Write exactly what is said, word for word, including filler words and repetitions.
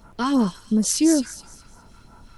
Ah, monsieur.